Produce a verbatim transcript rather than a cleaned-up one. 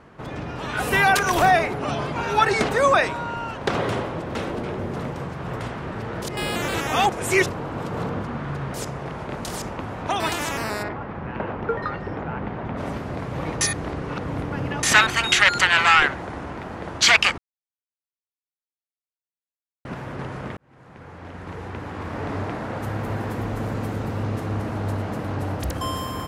Stay out of the way! What are you doing? Oh, you... Something tripped an alarm. Check it.